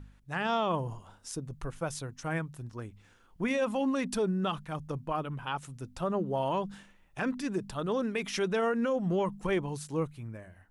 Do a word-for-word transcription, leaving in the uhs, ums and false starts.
"Now," said the professor triumphantly, "we have only to knock out the bottom half of the tunnel wall, empty the tunnel, and make sure there are no more Quabos lurking there."